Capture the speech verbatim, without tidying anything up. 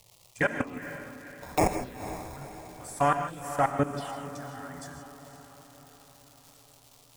Generally, a fine fragment